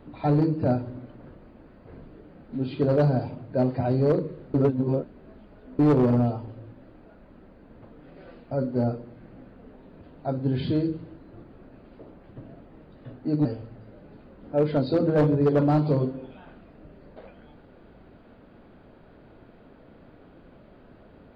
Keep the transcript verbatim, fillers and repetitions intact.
xalinta mushkiladaha gaalkacyood iyo wana hadda Cabdirashiid iyo hawshan soo dhawaanay dhamaantood